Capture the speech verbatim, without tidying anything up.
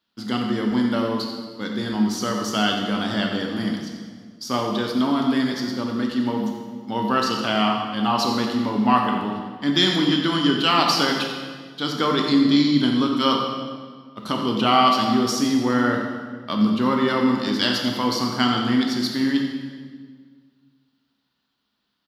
It's going to be a Windows, but then on the server side, you're going to have that Linux. So just knowing Linux is going to make you more, more versatile and also make you more marketable. And then when you're doing your job search, just go to Indeed and look up a couple of jobs and you'll see where a majority of them is asking for some kind of Linux experience.